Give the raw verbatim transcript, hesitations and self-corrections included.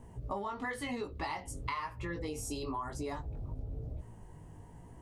A one person who bets after they see Marzia.